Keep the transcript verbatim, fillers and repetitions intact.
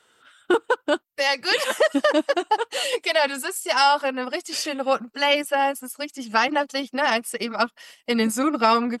Sehr gut. Genau, du sitzt ja auch in 'nem richtig schönen roten Blazer. Es ist richtig weihnachtlich, ne? Als du eben auch in den Zoom-Raum